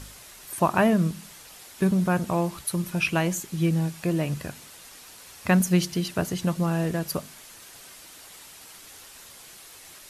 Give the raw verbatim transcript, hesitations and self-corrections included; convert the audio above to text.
vor allem irgendwann auch zum Verschleiß jener Gelenke. Ganz wichtig, was ich nochmal dazu